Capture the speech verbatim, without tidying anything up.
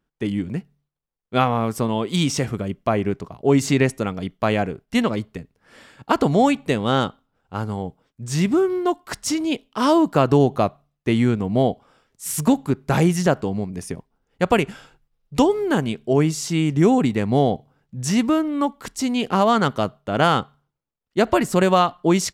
っていうね、あそのいいシェフがいっぱいいるとか美味しいレストランがいっぱいあるっていうのがいってん。あともういってんはあの自分の口に合うかどうかっていうのもすごく大事だと思うんですよ。やっぱりどんなに美味しい料理でも自分の口に合わなかったらやっぱりそれは美味し